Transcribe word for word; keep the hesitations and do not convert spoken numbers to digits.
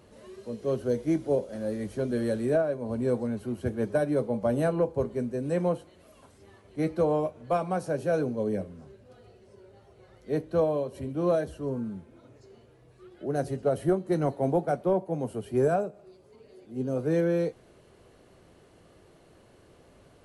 con todo su equipo en la Dirección de Vialidad, hemos venido con el subsecretario a acompañarlos porque entendemos que esto va más allá de un gobierno. Esto sin duda es un, una situación que nos convoca a todos como sociedad y nos debe